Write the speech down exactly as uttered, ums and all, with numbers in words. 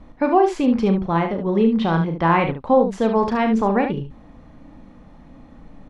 Her voice seemed to imply that William John had died of cold several times already.